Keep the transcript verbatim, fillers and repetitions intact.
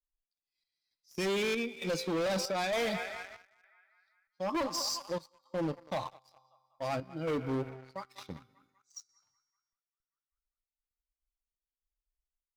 See, in a school essay, France was torn apart by noble fractions.